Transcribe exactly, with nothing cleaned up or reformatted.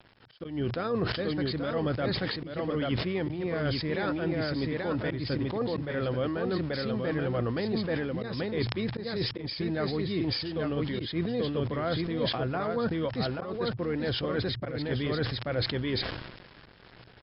Στο Νιουτάουν χθες τα ξημερώματα είχε προηγηθεί μια σειρά αντισημιτικών περιστατικών συμπεριλαμβανομένης επίθεσης στην συναγωγή στο Νότιο Σίδνεϊ, στο προάστιο Αλάουα, τις πρώτες πρωινές ώρες της Παρασκευής.